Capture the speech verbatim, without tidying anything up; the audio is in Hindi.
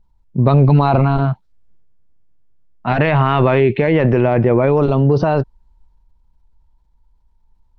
बंक मारना। अरे हाँ भाई, क्या याद दिला दिया भाई, वो लंबू सा।